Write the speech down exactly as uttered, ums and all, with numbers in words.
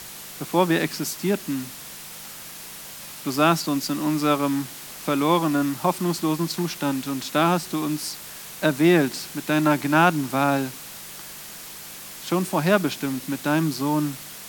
bevor wir existierten. Du sahst uns in unserem verlorenen, hoffnungslosen Zustand und da hast du uns erwählt mit deiner Gnadenwahl, schon vorherbestimmt mit deinem Sohn